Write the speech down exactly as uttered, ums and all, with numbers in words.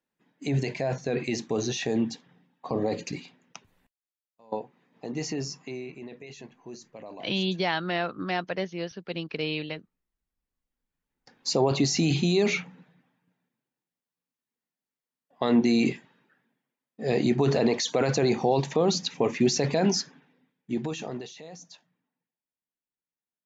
if the catheter is positioned correctly. Oh, and this is a, in a patient who's paralyzed. Y ya me, me ha parecido súper increíble. So what you see here on the, uh, you put an expiratory hold first for a few seconds. You push on the chest